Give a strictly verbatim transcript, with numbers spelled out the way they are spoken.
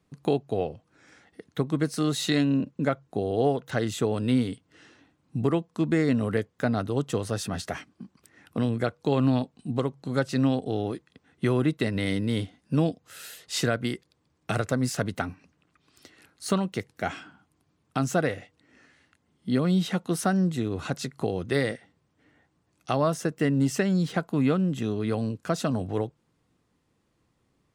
高校特別支援学校を対象にブロック塀の劣化などを調査しました。この学校のブロック勝ちのよりてねにの調べ改めさびたん。その結果アンサレよんひゃくさんじゅうはち校で合わせてにせんひゃくよんじゅうよん箇所のブロッ